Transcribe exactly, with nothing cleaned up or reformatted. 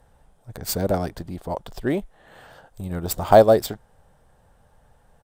Like I said, I like to default to three. You notice the highlights are